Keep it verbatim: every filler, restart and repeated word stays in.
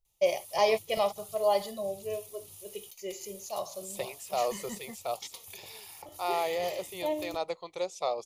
É, aí eu fiquei, nossa, se eu for lá de novo, eu vou, vou ter que dizer sem salsa. Não sem dá. salsa, sem salsa. Ah, é, assim, eu não tenho nada contra a salsa.